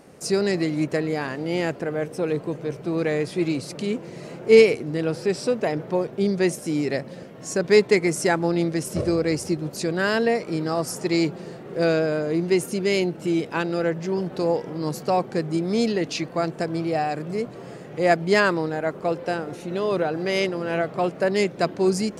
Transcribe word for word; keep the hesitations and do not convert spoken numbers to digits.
L'azione degli italiani attraverso le coperture sui rischi e nello stesso tempo investire. Sapete che siamo un investitore istituzionale, i nostri eh, investimenti hanno raggiunto uno stock di millecinquanta miliardi e abbiamo una raccolta finora almeno una raccolta netta positiva